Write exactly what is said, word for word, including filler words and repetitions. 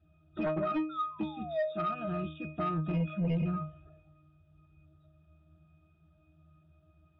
Zahlreiche Baudenkmäler.